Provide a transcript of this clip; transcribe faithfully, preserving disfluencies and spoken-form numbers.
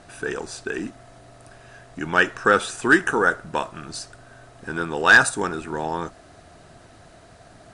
fail state. You might press three correct buttons, and then the last one is wrong.